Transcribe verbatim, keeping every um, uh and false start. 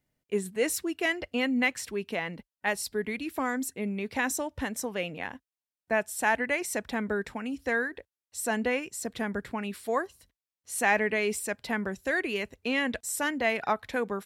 is this weekend and next weekend at Sperduti Farms in Newcastle, Pennsylvania. That's Saturday, September twenty-third, Sunday, September twenty-fourth, Saturday, September thirtieth, and Sunday, October